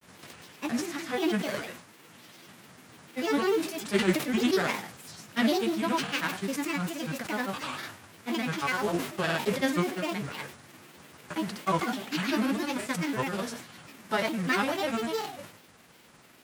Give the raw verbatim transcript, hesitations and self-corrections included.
I mean, you don't have to have to pick up and then how it doesn't fit in there. Okay, I don't know if it's something but not everything.